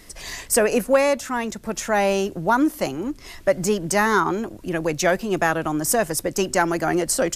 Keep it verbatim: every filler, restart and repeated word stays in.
So if we're trying to portray one thing, but deep down, you know, we're joking about it on the surface, but deep down we're going, it's so